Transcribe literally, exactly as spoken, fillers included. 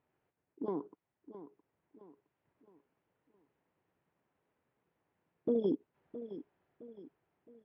응, 응, 응, 응, 응, 응, 응, 응, 응,